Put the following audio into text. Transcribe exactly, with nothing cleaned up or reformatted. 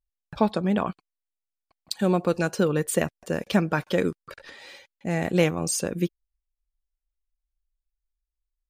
prata om idag. Hur man på ett naturligt sätt kan backa upp leverns